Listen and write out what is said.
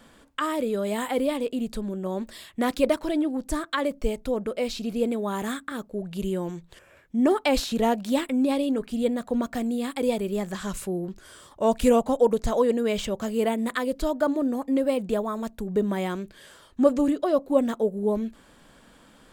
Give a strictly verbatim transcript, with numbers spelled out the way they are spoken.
arĩoya rĩarĩ iritũ mũno na akĩenda kũrĩnyuguta arĩte tondũ eciririe nĩ wara akungirio. No eciragia nĩ arĩinũkirie na kũmakania rĩarĩ rĩa thahabu. O kĩroko ũndũ ta ũyũ nĩ wecokagĩra na agĩtonga mũno nĩ wendia wa matumbĩ maya. Mũthuri ũyũ kuona ũguo